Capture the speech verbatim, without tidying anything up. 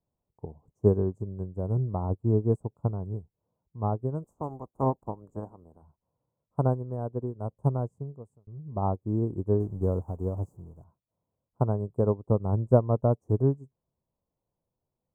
죄를 짓는 자는 마귀에게 속하나니 마귀는 처음부터 범죄함이라. 하나님의 아들이 나타나신 것은 마귀의 일을 멸하려 하십니다. 하나님께로부터 난 자마다 죄를 짓